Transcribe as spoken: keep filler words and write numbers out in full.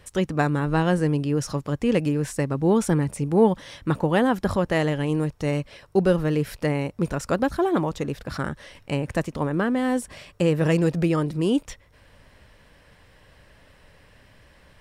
סטריט במעבר הזה מגיוס חוב פרטי לגיוס בבורסה מהציבור. מה קורה להבטחות האלה? ראינו את אובר וליפט מתרסקות בהתחלה, למרות שליפט ככה קצת התרוממה מאז, וראינו את ביונד מיט,